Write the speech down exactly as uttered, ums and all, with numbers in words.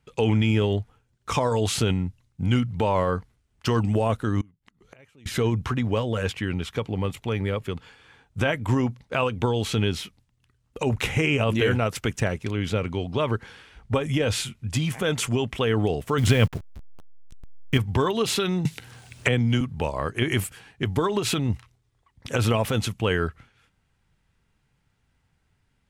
O'Neill, Carlson, Nootbaar, Jordan Walker, who actually showed pretty well last year in this couple of months playing the outfield. That group, Alec Burleson is okay out there, yeah. not spectacular. He's not a Gold Glover. But, yes, defense will play a role. For example, if Burleson and Nootbaar, if if Burleson as an offensive player